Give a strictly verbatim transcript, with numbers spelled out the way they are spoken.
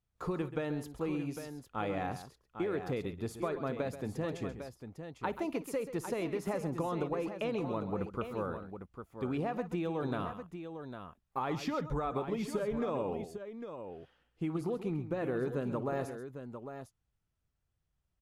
Could have beens, please? I asked, irritated despite my best intentions. I think it's safe to say this hasn't gone the way anyone would have preferred. Do we have a deal or not? I should probably say no. He was looking better than the last...